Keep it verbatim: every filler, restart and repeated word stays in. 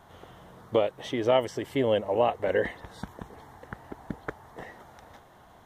but she is obviously feeling a lot better.